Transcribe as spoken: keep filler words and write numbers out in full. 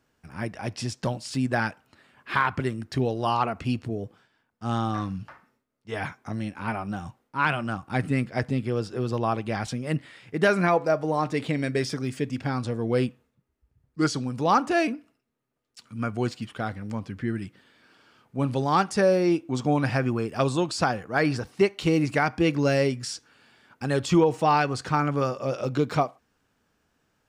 I, I just don't see that happening to a lot of people. Um, yeah, I mean, I don't know. I don't know. I think I think it was it was a lot of gassing. And it doesn't help that Villante came in basically fifty pounds overweight. Listen, when Villante, my voice keeps cracking. I'm going through puberty. When Villante was going to heavyweight, I was a little excited, right? He's a thick kid. He's got big legs. I know two oh five was kind of a, a, a good cut